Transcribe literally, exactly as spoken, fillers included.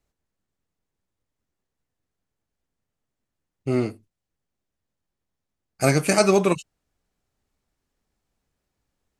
امم انا كان في حد برضه.